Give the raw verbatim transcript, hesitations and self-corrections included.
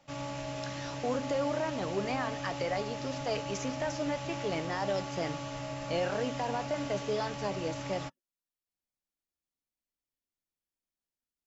Urte hurren egunean atera dituzte isiltasunetik Lenarotzen, herritar baten testigantzari esker.